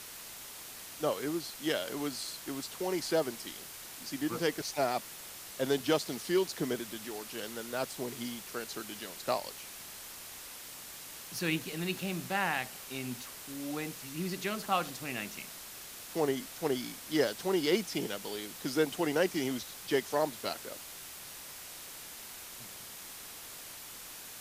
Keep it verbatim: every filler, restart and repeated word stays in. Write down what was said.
No, it was, yeah, it was it was twenty seventeen. He didn't right. take a snap, and then Justin Fields committed to Georgia, and then that's when he transferred to Jones College. So he and then he came back in twenty. He was at Jones College in twenty nineteen. twenty, twenty, yeah, twenty eighteen, I believe, because then twenty nineteen he was Jake Fromm's backup.